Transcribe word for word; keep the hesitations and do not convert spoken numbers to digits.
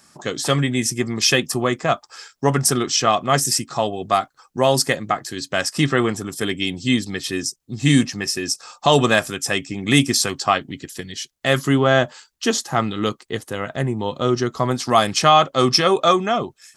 Coach. Somebody needs to give him a shake to wake up. Robinson looks sharp. Nice to see Colwell back. Rolls getting back to his best. Kiefer went to the Philogene. Hughes misses. Huge misses. Hull were there for the taking. League is so tight we could finish everywhere. Just having a look if there are any more Ojo comments. Ryan Chard. Ojo? Oh no.